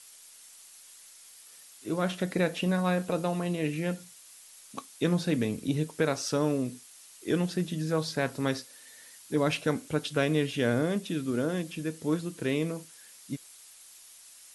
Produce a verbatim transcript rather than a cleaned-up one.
Eu acho que a creatina ela é pra dar uma energia, eu não sei bem, e recuperação, eu não sei te dizer ao certo, mas eu acho que é pra te dar energia antes, durante e depois do treino.